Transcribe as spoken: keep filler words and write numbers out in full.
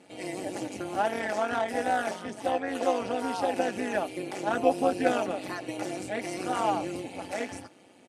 Allez, voilà, il est là, Christian Maison, Jean-Michel Bazir. Un beau podium. Extra, extra.